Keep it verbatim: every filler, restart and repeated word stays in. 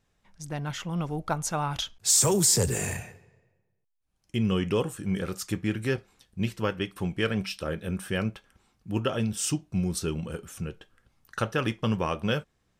Zde našlo novou kancelář. Sousede. In Neudorf im Erzgebirge, nicht weit weg vom Bärenstein entfernt, wurde ein Submuseum eröffnet. Katja Lippmann-Wagner,